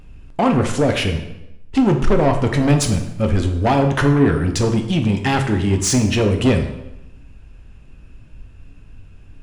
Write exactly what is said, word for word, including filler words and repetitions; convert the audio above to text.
On reflection, he would put off the commencement of his wild career until the evening after he had seen Joe again.